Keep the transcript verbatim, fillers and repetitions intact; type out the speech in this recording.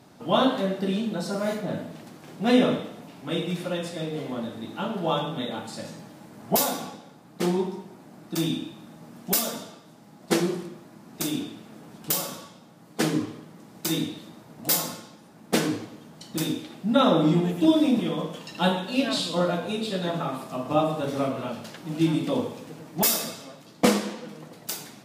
one and three nasa right hand. Ngayon, may difference kayo yung one and three. Ang one may accent. one, two, three. one, two, three. one, two, three. one, two, three. Now, yung two ninyo, an inch or an inch and a half above the drum line. Hindi dito. one,